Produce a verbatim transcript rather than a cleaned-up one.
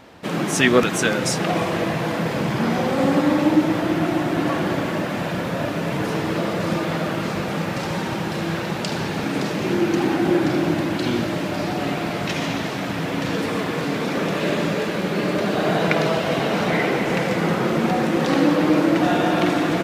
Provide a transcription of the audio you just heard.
Let's see what it says.